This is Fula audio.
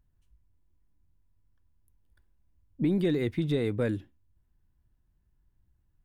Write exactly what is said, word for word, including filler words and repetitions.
Ɓingel e fija e ball.